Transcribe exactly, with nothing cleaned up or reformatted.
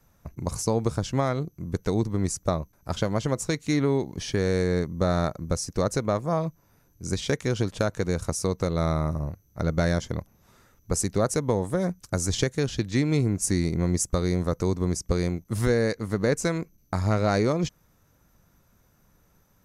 מחסור בחשמל בטעות במספר. עכשיו, מה שמצחיק כאילו שבסיטואציה בעבר, זה שקר של צ'אק כדי לחסות על, ה... על הבעיה שלו. בסיטואציה בהווה, אז זה שקר שג'ימי המציא עם המספרים והטעות במספרים, ו... ובעצם הרעיון